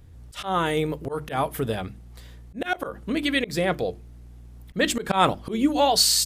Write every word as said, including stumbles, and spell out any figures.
time worked out for them? Never. Let me give you an example. Mitch McConnell, who you all